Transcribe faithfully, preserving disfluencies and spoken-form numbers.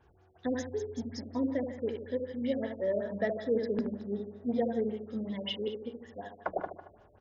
Ainsi qu'ils sont entassés, réfrigérateurs, batteries automobiles, milliards d'électroménagers et cetera.